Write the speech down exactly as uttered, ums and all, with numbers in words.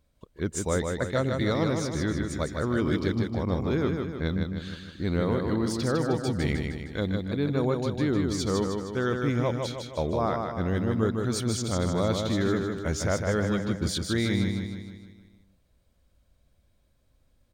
It's, it's like, like I gotta, I gotta be honest, dude. It's like I really didn't want to live, and, and you know, it was terrible to me, and I didn't know what to do. So therapy helped a lot. And I remember at Christmas time last year, I sat there and looked at the screen.